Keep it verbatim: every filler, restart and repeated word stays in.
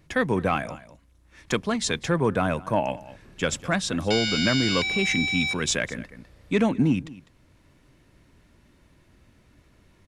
Turbodial. To place a turbodial call, just press and hold the memory location key for a second. You don't need